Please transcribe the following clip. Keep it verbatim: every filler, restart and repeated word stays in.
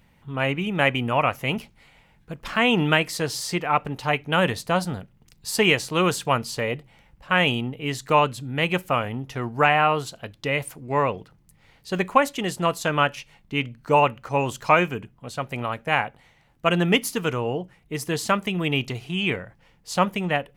Maybe, maybe not, I think. But pain makes us sit up and take notice, doesn't it? C S Lewis once said, pain is God's megaphone to rouse a deaf world. So the question is not so much, did God cause COVID or something like that? But in the midst of it all, is there something we need to hear, something that